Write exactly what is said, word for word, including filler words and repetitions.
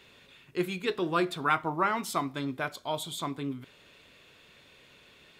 If you get the light to wrap around something, that's also something